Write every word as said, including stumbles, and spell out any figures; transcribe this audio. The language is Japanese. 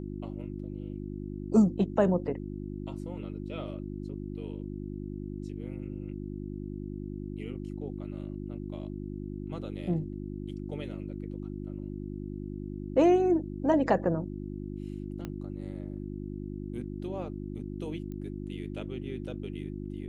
あ、本当に。うん、いっぱい持ってる。あ、そうなんだ。じゃあちょっと自分いろいろ聞こうかな。なんかまだね、うん、いっこめなんだけど買ったの。えー、何買ったの？なんかね、ウッドワーク、ウッドウィックっていう ダブリューダブリュー ってい